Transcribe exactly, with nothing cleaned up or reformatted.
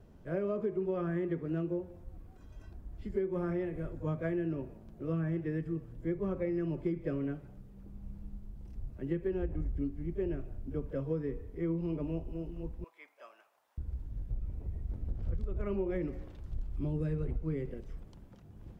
yayo wakwe tumbo haende kunango shitwe ko haenda ko kaina no lo haende zetu twe ko kaina mo Cape Town anje pena tulipena Doctor Hode e uhonga mo mo Cape Town atuka karamo gaino mau vai vari poeta tu